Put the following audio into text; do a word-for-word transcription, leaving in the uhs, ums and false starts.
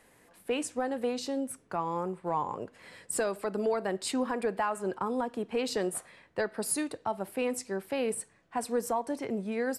Face renovations gone wrong. So for the more than two hundred thousand unlucky patients, their pursuit of a fancier face has resulted in years